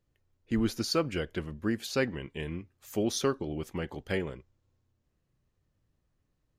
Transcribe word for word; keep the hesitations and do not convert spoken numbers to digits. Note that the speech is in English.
He was the subject of a brief segment in "Full Circle with Michael Palin".